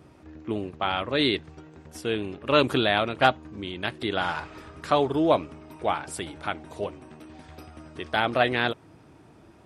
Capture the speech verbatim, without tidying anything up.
กรุงปารีสซึ่งเริ่มขึ้นแล้วนะครับมีนักกีฬาเข้าร่วมกว่า สี่พัน คนติดตามรายงาน